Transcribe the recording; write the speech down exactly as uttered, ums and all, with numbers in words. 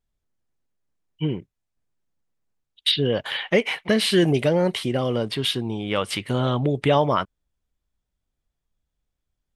嗯。是，哎，但是你刚刚提到了，就是你有几个目标嘛？